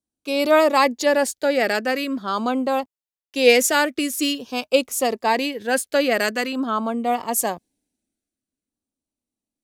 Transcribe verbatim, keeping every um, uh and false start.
केरळ राज्य रस्तो येरादारी म्हामंडळ केएसआरटीसी हें एक सरकारी रस्तो येरादारी म्हामंडळ आसा.